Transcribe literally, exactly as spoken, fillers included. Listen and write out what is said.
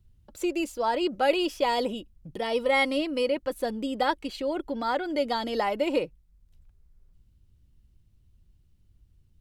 वापसी दी सोआरी बड़ी शैल ही। ड्राइवरै ने मेरे पसंदीदा किशोर कुमार हुंदे गाने लाए दे हे।